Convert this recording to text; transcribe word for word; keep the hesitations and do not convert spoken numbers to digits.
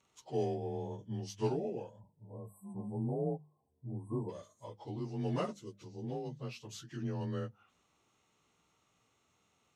в кого ну, здорова, воно ну, живе. А коли воно мертве, то воно, знаєш, там скільки в нього не